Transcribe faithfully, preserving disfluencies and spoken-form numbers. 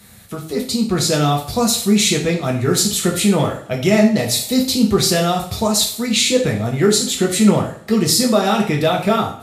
for fifteen percent off plus free shipping on your subscription order. Again, that's fifteen percent off plus free shipping on your subscription order. Go to Cymbiotika dot com.